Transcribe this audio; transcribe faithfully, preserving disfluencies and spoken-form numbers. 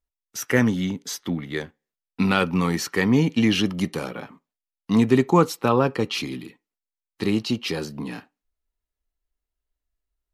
Скамьи, стулья. На одной из скамей лежит гитара. Недалеко от стола качели. Третий час дня.